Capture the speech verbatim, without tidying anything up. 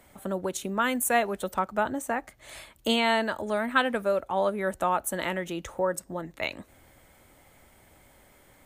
in a witchy mindset, which we'll talk about in a sec, and learn how to devote all of your thoughts and energy towards one thing.